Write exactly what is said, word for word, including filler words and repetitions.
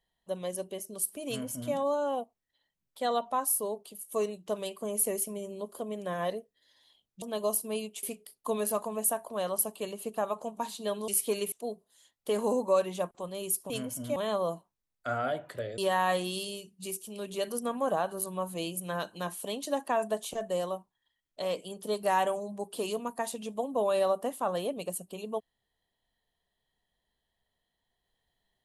mas eu penso nos perigos que Uhum. ela que ela passou, que foi também conheceu esse menino no Caminari. Um negócio meio de fic- começou a conversar com ela, só que ele ficava compartilhando, disse que ele, tipo, terror gore japonês com amigos que é Uhum. ela. Ai, credo. E aí diz que no Dia dos Namorados, uma vez, na, na frente da casa da tia dela, é, entregaram um buquê e uma caixa de bombom. Aí ela até fala, ei, amiga, se aquele bombom